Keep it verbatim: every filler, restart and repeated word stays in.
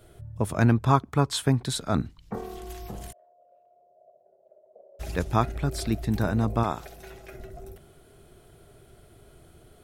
Auf einem Parkplatz fängt es an. Der Parkplatz liegt hinter einer Bar.